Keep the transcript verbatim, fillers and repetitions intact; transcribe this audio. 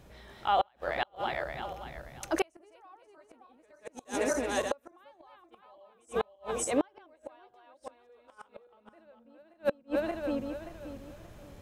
Uh, library, library, library. Okay, so these are obviously first of all, but for my lofty goal, it might